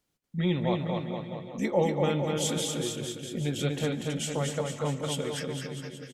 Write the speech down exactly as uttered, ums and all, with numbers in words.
Meanwhile, the old man persisted in his attempt to strike up conversation.